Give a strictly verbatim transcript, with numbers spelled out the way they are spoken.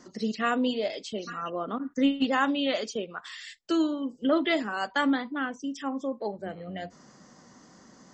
three time a chamber, no, three time a chamber. To load her, Taman, see, Changso Ponza,